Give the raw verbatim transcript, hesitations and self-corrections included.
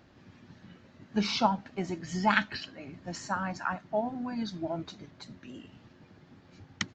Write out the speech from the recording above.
The shop is exactly the size I always wanted it to be.